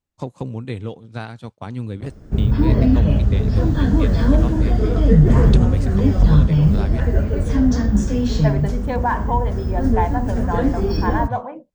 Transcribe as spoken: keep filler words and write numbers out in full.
không không muốn để lộ ra cho quá nhiều người biết thì cái thành công kinh tế những cái tiền tiền của nó thì chắc là mình sẽ không bao giờ để lộ ra ai biết. Tại vì tớ chỉ trêu bạn thôi, tại vì cái mà tớ nói nó khá là rộng ấy.